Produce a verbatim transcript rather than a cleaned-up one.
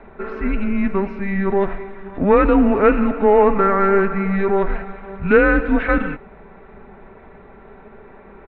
نفسه بصيرة ولو ألقى معاذيره لا تحرك